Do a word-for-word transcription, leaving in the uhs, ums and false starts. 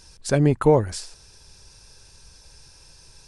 Semi-chorus.